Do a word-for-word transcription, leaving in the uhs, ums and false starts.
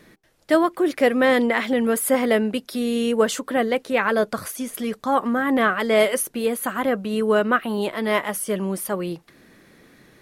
توكل كرمان، أهلا وسهلا بك وشكرا لك على تخصيص لقاء معنا على إس بي إس عربي، ومعي أنا آسيا الموسوي.